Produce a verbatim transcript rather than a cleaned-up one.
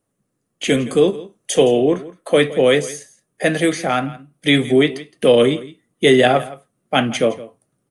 Jyngl, Töwr, Coed Poeth, Penrhiwllan, Briwfwyd, Doi, Ieuaf, Banjo.